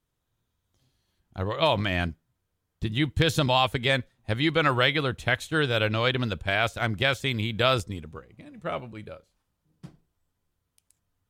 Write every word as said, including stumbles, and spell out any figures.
I wrote, oh, man, did you piss him off again? Have you been a regular texter that annoyed him in the past? I'm guessing he does need a break, and he probably does.